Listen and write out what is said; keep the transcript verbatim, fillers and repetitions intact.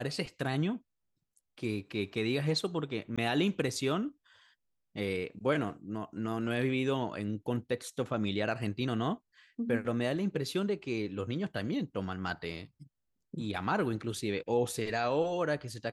parece extraño que, que, que digas eso porque me da la impresión, eh, bueno, no, no, no he vivido en un contexto familiar argentino, ¿no? Ujú. Pero me da la impresión de que los niños también toman mate y amargo inclusive. O será ahora que se está